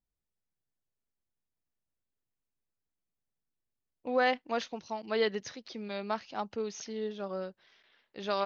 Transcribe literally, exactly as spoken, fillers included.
Ouais, moi je comprends. Moi, il y a des trucs qui me marquent un peu aussi, genre, euh, genre